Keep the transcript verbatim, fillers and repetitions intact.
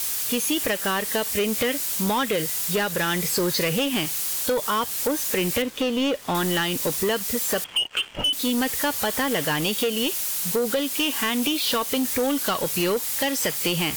किसी प्रकार का प्रिंटर, मॉडल या ब्रांड सोच रहे हैं तो आप उस प्रिंटर के लिए ऑनलाइन उपलब्ध सब कीमत का पता लगाने के लिए गूगल के हैंडी शॉपिंग टूल का उपयोग कर सकते हैं।